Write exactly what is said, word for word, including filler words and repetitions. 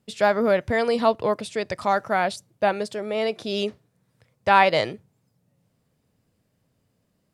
driver who had apparently helped orchestrate the car crash that Mister Manaki died in.